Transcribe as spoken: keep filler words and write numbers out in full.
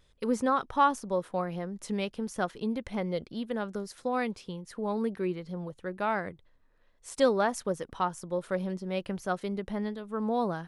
It was not possible for him to make himself independent even of those Florentines who only greeted him with regard. Still less was it possible for him to make himself independent of Romola,